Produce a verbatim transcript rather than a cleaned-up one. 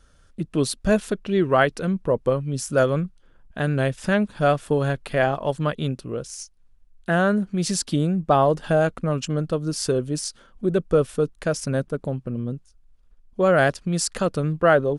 It was perfectly right and proper, Miss Levon, and I thank her for her care of my interests." And Missus King bowed her acknowledgment of the service with a perfect castanet accompaniment, whereat Miss Cotton bridled